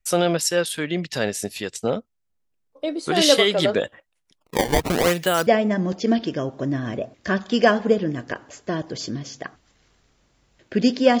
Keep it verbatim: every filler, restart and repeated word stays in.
Sana mesela söyleyeyim bir tanesinin fiyatına. E bir Böyle söyle şey bakalım. gibi. Bakın o evde 偉 abi 大な餅まきが行われ、活気があふれる中、スタートしました。プリキュア